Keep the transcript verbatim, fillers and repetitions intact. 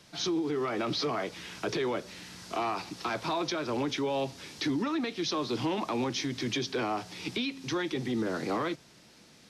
Absolutely right. I'm sorry. I'll tell you what. Uh, I apologize. I want you all to really make yourselves at home. I want you to just uh, eat, drink, and be merry, all right?